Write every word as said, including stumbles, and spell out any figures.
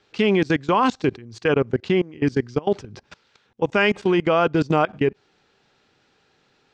king is exhausted instead of the king is exalted. Well, thankfully, God does not get